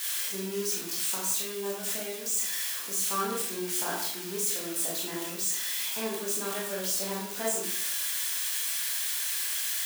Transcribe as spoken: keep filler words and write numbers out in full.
who knew him to fostering love affairs, was fond of being thought to be useful in such matters, and was not averse to have a present.